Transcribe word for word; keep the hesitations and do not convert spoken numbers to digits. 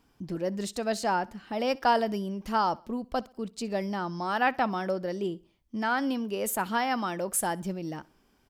ದುರದೃಷ್ಟವಶಾತ್, ಹಳೇ ಕಾಲದ ಇಂಥ ಅಪ್ರೂಪದ್ ಕುರ್ಚಿಗಳ್ನ ಮಾರಾಟ ಮಾಡೋದ್ರಲ್ಲಿ ನಾನ್ ನಿಮ್ಗೆ ಸಹಾಯ ಮಾಡೋಕ್ ಸಾಧ್ಯವಿಲ್ಲ.